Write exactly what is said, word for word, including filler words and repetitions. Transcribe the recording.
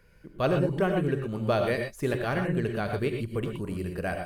பல நூற்றாண்டுகளுக்கு முன்பாக சில காரணங்களுக்காகவே இப்படி கூறியிருக்கிறார்.